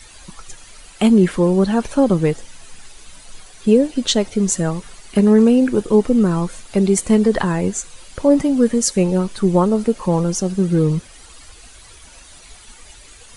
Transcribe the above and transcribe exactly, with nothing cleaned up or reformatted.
What any fool would have thought of it! Here he checked himself, and remained with open mouth and distended eyes, pointing with his finger to one of the corners of the room.